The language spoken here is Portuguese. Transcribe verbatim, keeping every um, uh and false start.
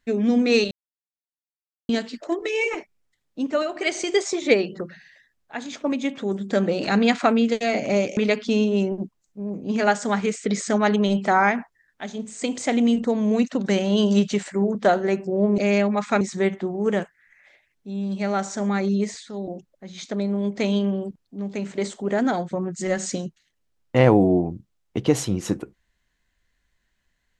no meio, tinha que comer. Então eu cresci desse jeito. A gente come de tudo também. A minha família é família que, em relação à restrição alimentar, a gente sempre se alimentou muito bem e de fruta, legume, é uma família de verdura. E em relação a isso, a gente também não tem, não tem frescura, não, vamos dizer assim. É o. É que assim, você